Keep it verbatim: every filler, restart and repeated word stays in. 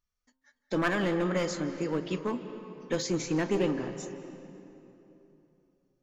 Tomaron el nombre de su antiguo equipo, los Cincinnati Bengals.